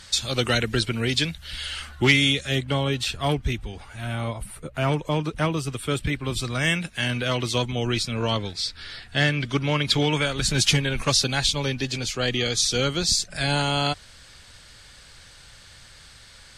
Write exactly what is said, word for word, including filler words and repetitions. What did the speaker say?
of the Greater Brisbane region. We acknowledge old people, our elders are the first people of the land and elders of more recent arrivals. And good morning to all of our listeners tuned in across the National Indigenous Radio Service. Uh,